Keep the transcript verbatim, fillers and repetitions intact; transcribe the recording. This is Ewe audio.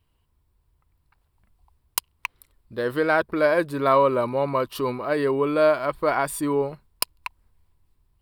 Ɖevi la kple edzilawo le mɔ me tsom eye wolé eƒe asiwo.